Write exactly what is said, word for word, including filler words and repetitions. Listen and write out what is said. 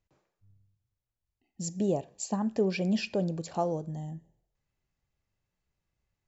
сбер сам ты уже не что нибудь холодное